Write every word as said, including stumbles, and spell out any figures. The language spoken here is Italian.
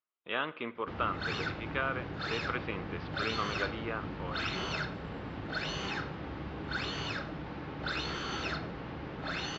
È anche importante verificare se è presente splenomegalia o edema.